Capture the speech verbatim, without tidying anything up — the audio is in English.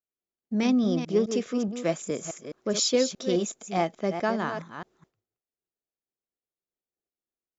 Many beautiful dresses were showcased at the gala.